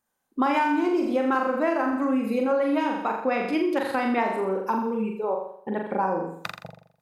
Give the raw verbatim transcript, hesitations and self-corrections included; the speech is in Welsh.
Mae angen iddi ymarfer am flwyddyn o leiaf ac wedyn dechrau meddwl am lwyddo yn y brawf.